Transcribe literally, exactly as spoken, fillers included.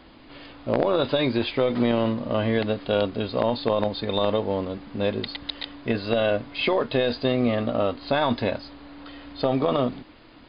Uh, one of the things that struck me on uh, here that uh, there's also I don't see a lot of on the net is is uh, short testing and uh, sound test. So I'm going to